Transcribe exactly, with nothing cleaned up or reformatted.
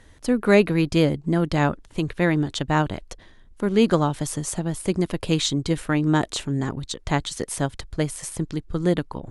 Sir Gregory did, no doubt, think very much about it, for legal offices have a signification differing much from that which attaches itself to places simply political.